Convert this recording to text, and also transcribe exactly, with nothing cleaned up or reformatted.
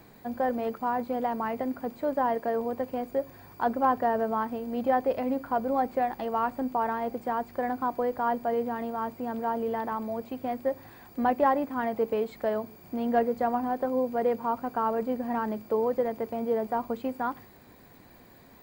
शंकर मेघवार जंहिं लाइ माइटनि ख़दशो ज़ाहिर कयो हो त खेसि अगवा कयो वियो आहे। मीडिया ते अहिड़ियूं ख़बरूं अचण ऐं वारसनि पारां एहतजाज करण खां पोइ काल परेजाणी वासी अमरा लीलाराम मोची खेसि मटियारी थाणे ते पेश कयो। नींगर जो चवणु हो त हू वॾे भाउ खां कावड़ जी घरां निकितो हो, जॾहिं त पंहिंजी रज़ा ख़ुशी सां